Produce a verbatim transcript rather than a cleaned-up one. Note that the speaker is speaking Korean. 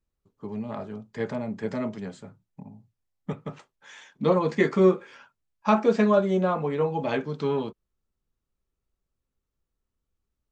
그분은 아주 대단한, 대단한 분이었어. 어. 너는 어떻게 그 학교 생활이나 뭐 이런 거 말고도